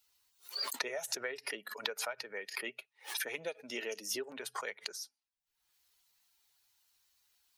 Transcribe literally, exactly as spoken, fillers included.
Der Erste Weltkrieg und der Zweite Weltkrieg verhinderten die Realisierung des Projektes.